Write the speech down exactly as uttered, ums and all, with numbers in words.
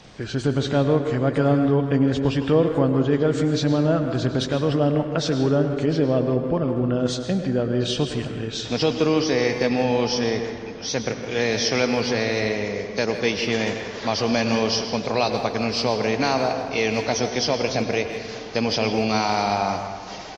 Es este pescado que va quedando en el expositor cuando llega el fin de semana. Desde Pescados Lano aseguran que es llevado por algunas entidades sociales. Nosotros eh, temos eh, sempre eh, solemos eh, ter o peixe máis ou menos controlado para que non sobre nada, e no caso que sobre sempre temos algunha